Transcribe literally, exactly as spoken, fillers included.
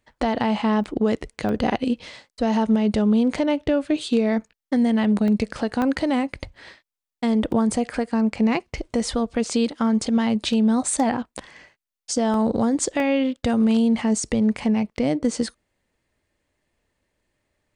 that I have with GoDaddy. So I have my domain connect over here, and then I'm going to click on connect. And once I click on connect, this will proceed onto my Gmail setup. So once our domain has been connected, this is